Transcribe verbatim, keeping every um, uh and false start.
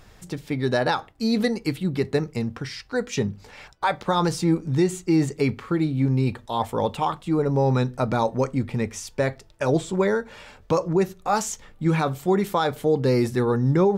to figure that out, even if you get them in prescription. I promise you, this is a pretty unique offer. I'll talk to you in a moment about what you can expect elsewhere, but with us, you have forty-five full days. There are no